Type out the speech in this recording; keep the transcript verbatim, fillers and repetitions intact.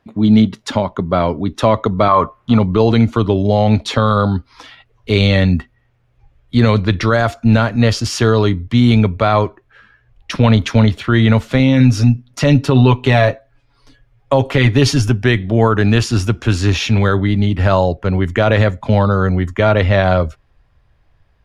we need to talk about. We talk about, you know, building for the long term and, you know, the draft not necessarily being about twenty twenty-three. You know, fans tend to look at, okay, this is the big board and this is the position where we need help and we've got to have corner and we've got to have